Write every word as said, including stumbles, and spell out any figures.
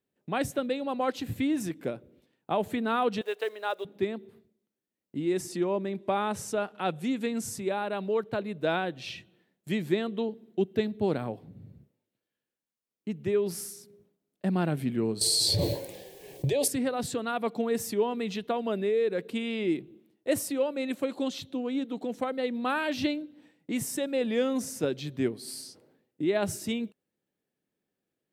mas também uma morte física, ao final de determinado tempo. E esse homem passa a vivenciar a mortalidade, vivendo o temporal. E Deus é maravilhoso. Deus se relacionava com esse homem de tal maneira que esse homem ele foi constituído conforme a imagem e semelhança de Deus. E é assim